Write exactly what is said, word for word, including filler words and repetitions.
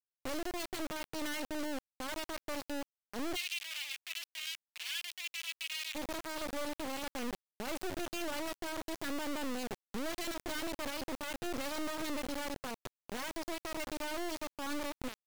Telugu Desam party నాయకులు కార్యకర్తలు విగ్రహాల జోలికి వెళ్ళకండి. వైసీపీకి వైఎస్ఆర్కి సంబంధం లేదు. యువజన శ్రామిక రైతు పార్టీ జగన్మోహన్ రెడ్డి గారి పార్టీ. రాజశేఖర రెడ్డి గారు ఒక కాంగ్రెస్